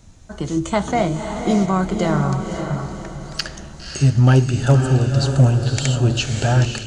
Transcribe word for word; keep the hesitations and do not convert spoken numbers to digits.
Market and Cafe, Embarcadero. It might be helpful at this point to switch back